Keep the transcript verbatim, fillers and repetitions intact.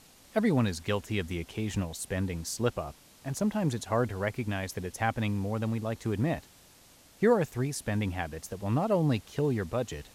Everyone is guilty of the occasional spending slip-up, and sometimes it's hard to recognize that it's happening more than we'd like to admit. Here are three spending habits that will not only kill your budget,